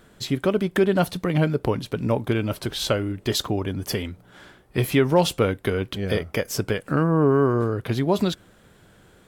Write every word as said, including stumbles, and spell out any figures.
So you've got to be good enough to bring home the points, but not good enough to sow discord in the team. If you're Rosberg good, yeah. it gets a bit... Because he wasn't as...